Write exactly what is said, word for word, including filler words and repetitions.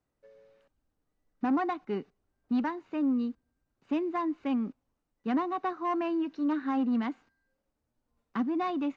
まもなくにばん線に仙山線山形方面行きが入ります。危ないです